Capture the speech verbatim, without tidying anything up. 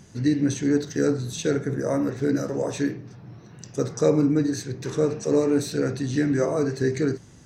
تحديد مسؤولية قيادة الشركة في عام ألفين وأربعة وعشرين. قد قام المجلس باتخاذ قرارا استراتيجيا بإعادة هيكلة